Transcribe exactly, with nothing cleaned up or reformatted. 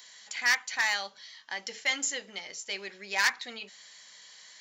tactile uh, defensiveness. They would react when you